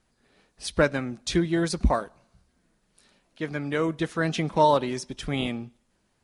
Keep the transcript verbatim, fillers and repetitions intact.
Spread them two years apart. Give them no differentiating qualities between